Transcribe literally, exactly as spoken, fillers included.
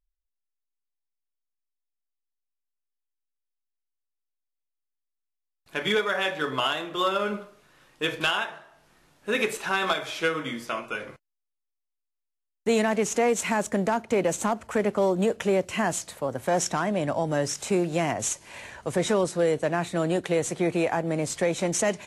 Have you ever had your mind blown? If not, I think it's time I've showed you something. The United States has conducted a subcritical nuclear test for the first time in almost two years. Officials with the National Nuclear Security Administration said